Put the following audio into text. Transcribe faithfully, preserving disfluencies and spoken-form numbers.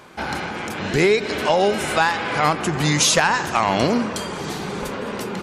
Big old fat contribution on